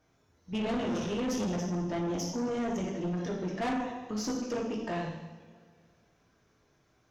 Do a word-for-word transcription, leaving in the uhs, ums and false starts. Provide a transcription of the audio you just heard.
Vive en los ríos y en las montañas húmedas del clima tropical o subtropical.